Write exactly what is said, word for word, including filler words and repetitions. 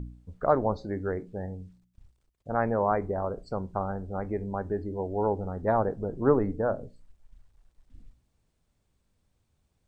God wants to do great things. And I know I doubt it sometimes, and I get in my busy little world and I doubt it, but really He does.